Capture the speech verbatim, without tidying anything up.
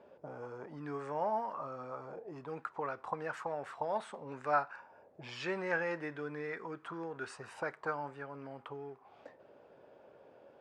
euh, innovant. Euh, et donc pour la première fois en France, on va générer des données autour de ces facteurs environnementaux